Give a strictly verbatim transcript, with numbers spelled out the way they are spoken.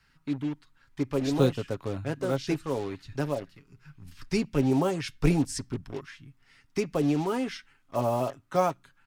идут. Ты понимаешь? Что это такое? Это расшифровывайте. Ты, давайте. Ты понимаешь принципы Божьи. Ты понимаешь, а, как